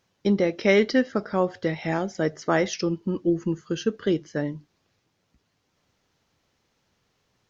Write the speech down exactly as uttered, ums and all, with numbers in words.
In der Kälte verkauft der Herr seit zwei Stunden ofenfrische Brezeln.